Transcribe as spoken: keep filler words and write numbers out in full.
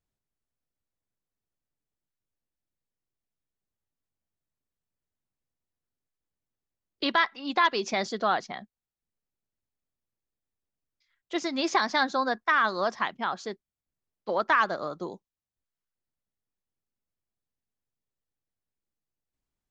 一般一大笔钱是多少钱？就是你想象中的大额彩票是多大的额度？